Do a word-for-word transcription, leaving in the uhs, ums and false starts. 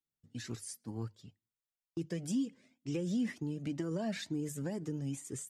і жорстокі. І тоді для їхньої бідолашної зведеної сестри